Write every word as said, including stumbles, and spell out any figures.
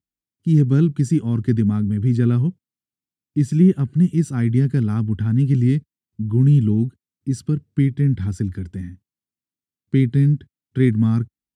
कि यह बल्ब किसी और के दिमाग में भी जला हो। इसलिए अपने इस आइडिया का लाभ उठाने के लिए गुणी लोग इस पर पेटेंट हासिल करते हैं। Patent, trademark